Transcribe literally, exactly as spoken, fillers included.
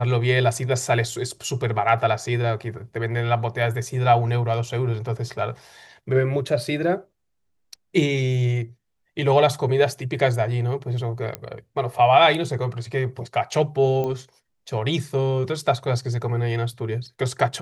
Hazlo bien, la sidra sale, es súper barata la sidra, aquí te venden las botellas de sidra a un euro, a dos euros, entonces, claro, beben mucha sidra y, y luego las comidas típicas de allí, ¿no? Pues eso, que- bueno, fabada ahí no se come, pero sí que, pues, cachopos, chorizo, todas estas cosas que se comen ahí en Asturias. Que os cacho